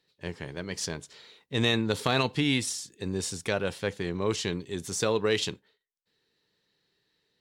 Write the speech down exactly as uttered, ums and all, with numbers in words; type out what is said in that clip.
Okay, that makes sense. And then the final piece, and this has got to affect the emotion, is the celebration.